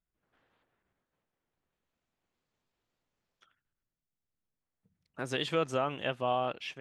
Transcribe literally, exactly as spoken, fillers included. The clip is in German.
Also ich würde sagen, er war schwer